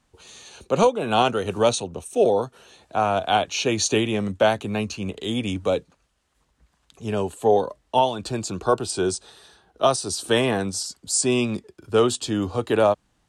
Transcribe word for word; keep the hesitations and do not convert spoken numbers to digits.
But Hogan and Andre had wrestled before uh, at Shea Stadium back in nineteen eighty, but, you know, for all intents and purposes, us as fans, seeing those two hook it up